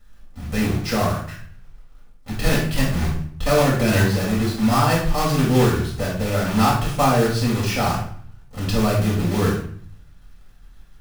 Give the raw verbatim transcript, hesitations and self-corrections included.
They will charge. Lieutenant Kenton, tell our gunners that it is my positive orders that they are not to fire a single shot until I give the word.